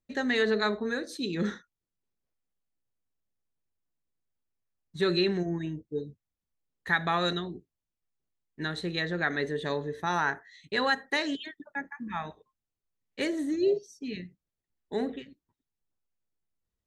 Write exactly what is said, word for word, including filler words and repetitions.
também eu jogava com meu tio. Joguei muito. Cabal eu não, não cheguei a jogar, mas eu já ouvi falar. Eu até ia jogar Cabal. Existe um que